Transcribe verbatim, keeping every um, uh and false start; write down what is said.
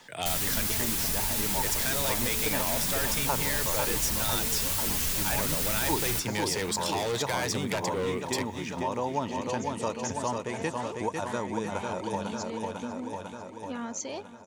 Uh, it's kind of like making an all-star team here, but it's not. I don't know. When I played Team U S A, it was college guys, and we got to go to. Yeah, see?